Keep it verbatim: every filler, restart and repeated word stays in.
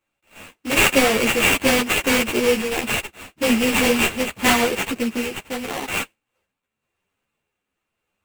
This skill is a skilled stage illusionist who uses his powers to confuse criminals.